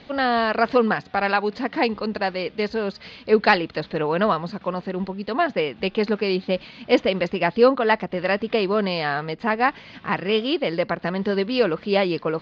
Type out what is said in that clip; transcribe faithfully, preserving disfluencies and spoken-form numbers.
Una razón más para la buchaca en contra de, de esos eucaliptos, pero bueno, vamos a conocer un poquito más de, de qué es lo que dice esta investigación con la catedrática Ibone Amechaga Arregui del Departamento de Biología y Ecología